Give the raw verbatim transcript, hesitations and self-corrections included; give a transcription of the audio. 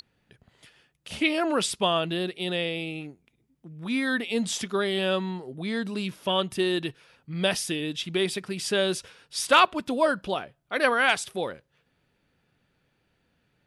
Cam responded in a weird Instagram, weirdly fonted message. He basically says, "Stop with the wordplay. I never asked for it."